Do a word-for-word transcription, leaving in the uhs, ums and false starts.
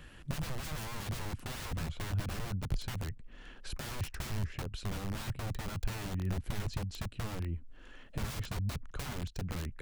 Never realized that four vessel had entered the Pacific. Spanish treasure ships that were walking to the tide in fancied security, and actually dipped colors to Drake.